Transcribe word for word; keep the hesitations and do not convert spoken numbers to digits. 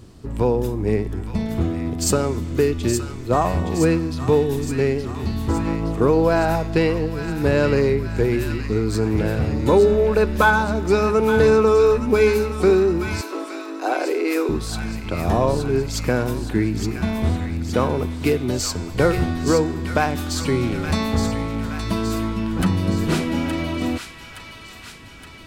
For me, some bitches always bore me. Throw out them L A papers and now moldy bags of vanilla wafers. Adios to all this concrete. Gonna get me some dirt road back street.